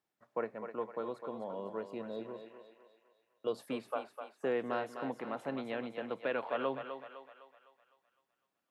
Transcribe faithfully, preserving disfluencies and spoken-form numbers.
Por ejemplo, juegos como Resident Evil, los FIFA, se ve más como que más aniñado Nintendo, pero Halo